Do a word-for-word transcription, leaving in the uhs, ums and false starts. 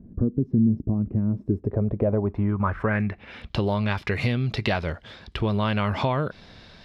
Purpose in this podcast is to come together with you, my friend, to long after Him together, to align our heart